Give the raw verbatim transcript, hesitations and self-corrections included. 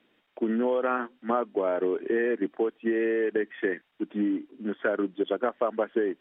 kunyora magwaro eripoti yeelection kuti musarudzo zvakafamba sei.